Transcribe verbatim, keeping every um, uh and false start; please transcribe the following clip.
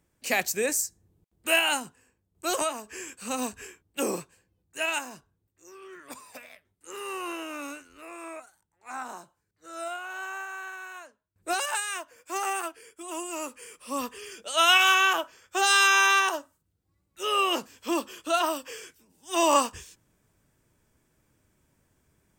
Catch this. Ah! Ah! Ah! Ah! Ah!